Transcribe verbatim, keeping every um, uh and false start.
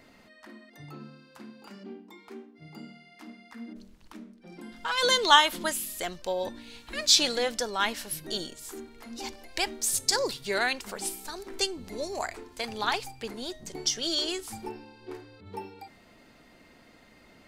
Island life was simple, and she lived a life of ease. Yet Pip still yearned for something more than life beneath the trees.